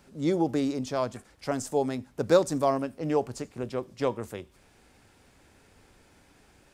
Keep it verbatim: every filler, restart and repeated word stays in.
You will be in charge of transforming the built environment in your particular ge- geography.